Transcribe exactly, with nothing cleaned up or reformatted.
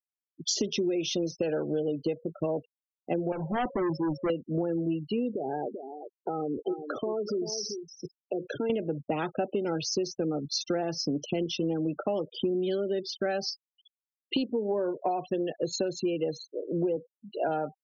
situations that are really difficult. And what happens is that when we do that, um, it causes a kind of a backup in our system of stress and tension, and we call it cumulative stress. People were often associated with uh,